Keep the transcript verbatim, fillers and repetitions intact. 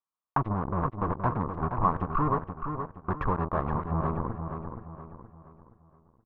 I do not know if the evidence required to prove it, retorted Daniel.